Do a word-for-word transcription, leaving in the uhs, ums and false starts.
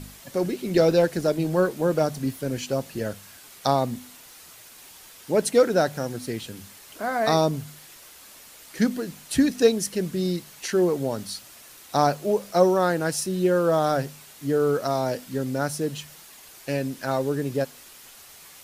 So we can go there because, I mean, we're, we're about to be finished up here. Um, let's go to that conversation. All right. Um, Cooper, two things can be true at once. Uh, Orion, I see your uh, your uh, your message, and uh, we're going to get